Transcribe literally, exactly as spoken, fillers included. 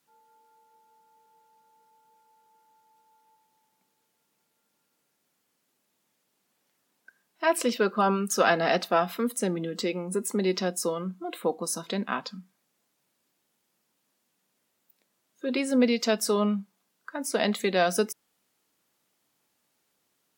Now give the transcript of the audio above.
Herzlich willkommen zu einer etwa fünfzehnminütigen Sitzmeditation mit Fokus auf den Atem. Für diese Meditation kannst du entweder sitzen